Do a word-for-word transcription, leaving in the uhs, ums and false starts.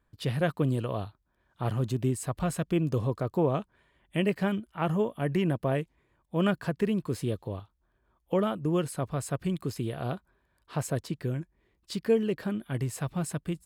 ᱪᱮᱦᱨᱟ ᱠᱚ ᱧᱮᱞᱚᱜᱼᱟ ᱾ ᱟᱨᱦᱚᱸ ᱡᱩᱫᱤ ᱥᱟᱯᱷᱟ ᱥᱟᱹᱯᱷᱤᱢ ᱫᱚᱦᱚ ᱠᱟᱠᱚᱣᱟ ᱮᱸᱰᱮᱠᱷᱟᱱ ᱟᱨᱦᱚᱸ ᱟᱹᱰᱤ ᱱᱟᱯᱟᱭ ᱾ ᱚᱱᱟ ᱠᱷᱟᱹᱛᱤᱨᱤᱧ ᱠᱩᱥᱤᱭᱟᱠᱚᱣᱟ ᱾ ᱚᱲᱟᱜ ᱫᱩᱣᱟᱹᱨ ᱥᱟᱯᱷᱟ ᱥᱟᱹᱯᱷᱤᱧ ᱠᱩᱥᱤᱭᱟᱜᱼᱟ ᱾ ᱦᱟᱥᱟ ᱪᱤᱠᱟᱹᱬ ᱪᱤᱠᱟᱹᱬ ᱞᱮᱠᱷᱟᱱ ᱟᱹᱰᱤ ᱥᱟᱯᱷᱟ ᱥᱟᱹᱯᱷᱤ